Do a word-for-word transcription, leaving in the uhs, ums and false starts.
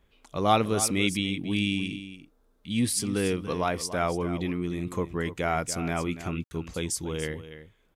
A lot of us, maybe we used to live a lifestyle where we didn't really incorporate God, so now we come to a place where